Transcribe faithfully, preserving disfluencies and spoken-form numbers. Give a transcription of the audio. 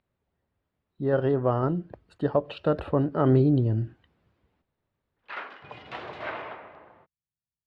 Jerewan ist die Hauptstadt von Armenien.